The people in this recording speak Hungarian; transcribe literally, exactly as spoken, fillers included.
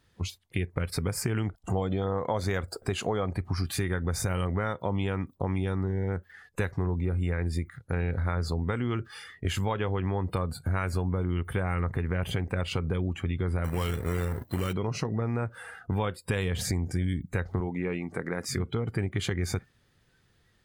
most két perce beszélünk, hogy azért és olyan típusú cégekbe szállnak be, amilyen, amilyen technológia hiányzik házon belül, és vagy, ahogy mondtad, házon belül kreálnak egy versenytársat, de úgy, hogy igazából tulajdonosok benne, vagy teljes szintű technológiai integráció történik, és egészen